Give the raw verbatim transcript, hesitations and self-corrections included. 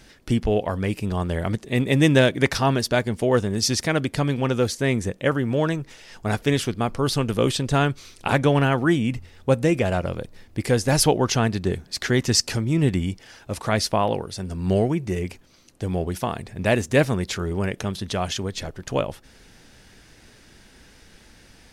people are making on there. I mean, and, and then the, the comments back and forth, and it's just kind of becoming one of those things that every morning when I finish with my personal devotion time, I go and I read what they got out of it, because that's what we're trying to do, is create this community of Christ followers. And the more we dig, the more we find. And that is definitely true when it comes to Joshua chapter twelve.